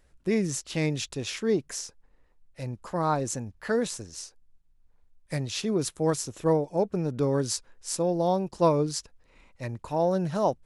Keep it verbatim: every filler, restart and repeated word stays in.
These changed to shrieks and cries and curses, and she was forced to throw open the doors so long closed and call in help